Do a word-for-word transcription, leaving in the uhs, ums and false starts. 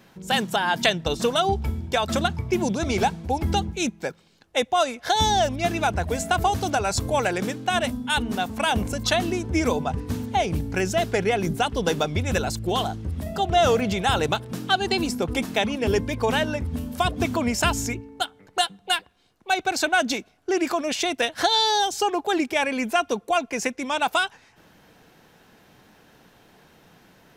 senza accento sulla U, chiocciola T V duemila punto it. E poi ah, mi è arrivata questa foto dalla scuola elementare Anna Franz Celli di Roma. È il presepe realizzato dai bambini della scuola. Com'è originale, ma avete visto che carine le pecorelle fatte con i sassi? Ma, ma, ma, ma i personaggi li riconoscete? Ah, sono quelli che ha realizzato qualche settimana fa